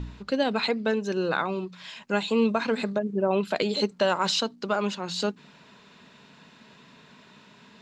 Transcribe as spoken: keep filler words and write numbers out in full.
وكده باحب أنزل أعوم، رايحين البحر باحب أنزل أعوم في أي حتة، على الشط بقى مش على الشط.